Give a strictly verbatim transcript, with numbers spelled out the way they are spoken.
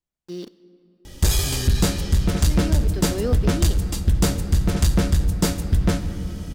水曜日と土曜日に